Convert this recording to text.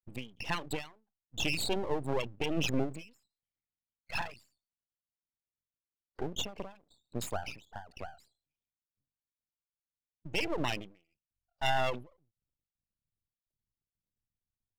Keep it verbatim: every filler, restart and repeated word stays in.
the countdown. Jason over at Binge Movies. Guys, go check it out. The Slashers podcast. They reminded me of